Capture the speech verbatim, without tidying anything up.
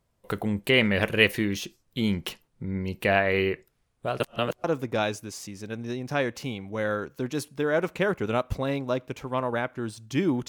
kuin Game Refuge incorporated, mikä ei välttämättä... A lot of the guys this season and the entire team where they're just, they're out of character. They're not playing like the Toronto Raptors do